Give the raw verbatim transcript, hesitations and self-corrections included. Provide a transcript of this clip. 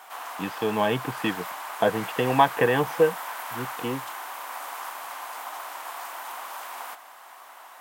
Isso não é impossível. A gente tem uma crença de que